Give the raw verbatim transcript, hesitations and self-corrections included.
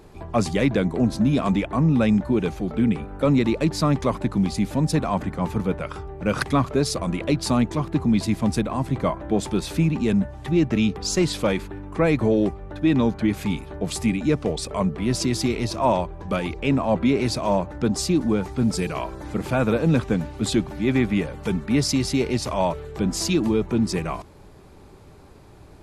As jy dink ons nie aan die aanlyn kode voldoen nie, kan jy die Uitsaai Klagtekommissie van Suid-Afrika verwittig. Rig klagtes aan die Uitsaai Klagtekommissie van Suid-Afrika, posbus vier een twee drie ses vyf, Craig Hall twee nul twee vier, of stuur 'n e-pos aan b c c s a by n a b s a punt co punt z a. Vir verdere inligting, besoek w w w punt b c c s a punt co punt z a.